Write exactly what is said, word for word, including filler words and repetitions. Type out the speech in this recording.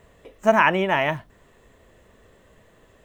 สถานีไหนอะ